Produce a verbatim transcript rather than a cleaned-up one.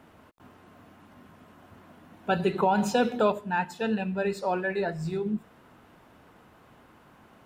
But the concept of natural number is already assumed.